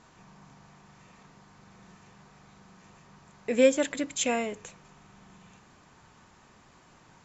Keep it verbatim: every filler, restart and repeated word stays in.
ветер крепчает